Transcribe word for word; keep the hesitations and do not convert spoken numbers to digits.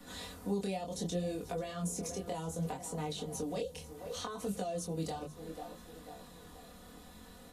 we'll be able to do around sixty thousand vaccinations a week. Half of those will be done